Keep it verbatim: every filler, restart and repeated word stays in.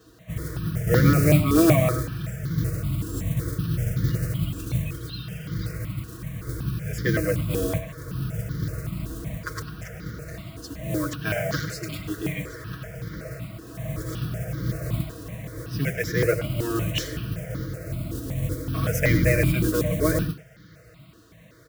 Anything wrong? Let's get it with the some more tabs. See what we do. See what they say about the orange. On the same thing that's in the purple.